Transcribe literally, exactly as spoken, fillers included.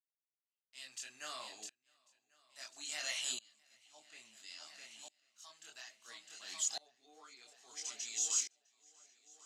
and to know that we had a hand in helping them come to that great place. All glory, of course, to Jesus.